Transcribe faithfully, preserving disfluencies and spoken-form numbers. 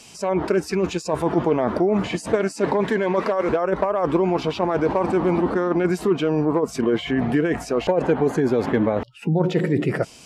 S-a întreținut ce s-a făcut până acum și sper să continue măcar de a repara drumuri și așa mai departe, pentru că ne distrugem roțile și direcția. Foarte puțin s-au schimbat. Sub orice critică.